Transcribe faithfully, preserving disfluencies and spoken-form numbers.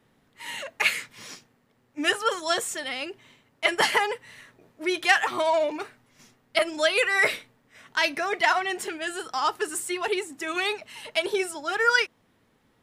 Miz was listening, and then we get home, and later I go down into Miz's office to see what he's doing, and he's literally